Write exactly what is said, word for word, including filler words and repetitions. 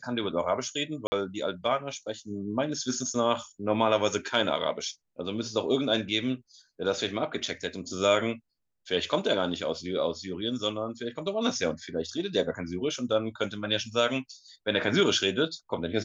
kann der überhaupt Arabisch reden, weil die Albaner sprechen meines Wissens nach normalerweise kein Arabisch. Also müsste es auch irgendeinen geben, der das vielleicht mal abgecheckt hätte, um zu sagen, vielleicht kommt er gar nicht aus, aus Syrien, sondern vielleicht kommt er woanders her und vielleicht redet er gar kein Syrisch und dann könnte man ja schon sagen, wenn er kein Syrisch redet, kommt er nicht aus